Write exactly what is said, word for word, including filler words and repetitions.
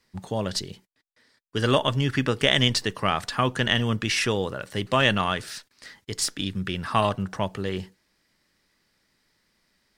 quality. With a lot of new people getting into the craft, how can anyone be sure that if they buy a knife, it's even been hardened properly?